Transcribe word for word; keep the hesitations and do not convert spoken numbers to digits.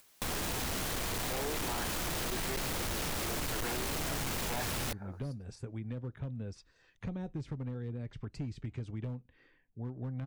We've done this, that we never come this come at this from an area of expertise, because we don't we're we're not